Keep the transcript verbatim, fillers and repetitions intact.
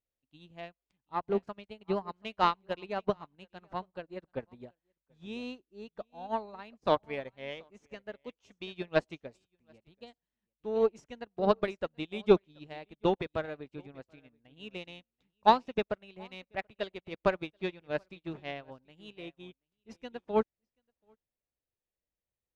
की है। आप लोग समझते हैं जो हमने काम कर लिया, अब हमने कंफर्म कर दिया तो कर दिया। ये एक ऑनलाइन सॉफ्टवेयर है, इसके अंदर कुछ भी यूनिवर्सिटी कर सकती है, ठीक है। तो इसके अंदर बहुत बड़ी तब्दीली जो की है कि दो पेपर वर्चुअल यूनिवर्सिटी ने नहीं लेने। कौन से पेपर नहीं लेने? प्रैक्टिकल के पेपर वर्चुअल यूनिवर्सिटी जो है वो नहीं लेगी। इसके अंदर